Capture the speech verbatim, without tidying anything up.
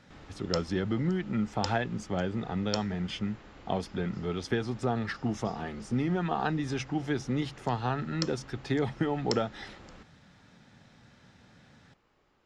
sogar sehr bemühten Verhaltensweisen anderer Menschen ausblenden würde. Das wäre sozusagen Stufe eins. Nehmen wir mal an, diese Stufe ist nicht vorhanden, das Kriterium oder